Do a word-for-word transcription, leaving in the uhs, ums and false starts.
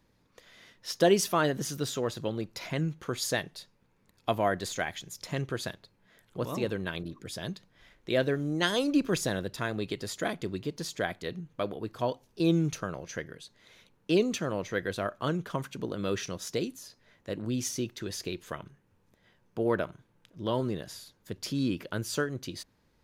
Studies find that this is the source of only ten percent of our distractions. ten percent. What's Whoa. the other ninety percent? The other ninety percent of the time we get distracted, we get distracted by what we call internal triggers. Internal triggers are uncomfortable emotional states that we seek to escape from. Boredom, loneliness, fatigue, uncertainty.